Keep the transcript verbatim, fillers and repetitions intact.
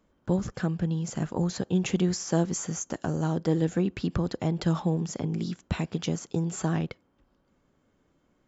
Both companies have also introduced services that allow delivery people to enter homes and leave packages inside.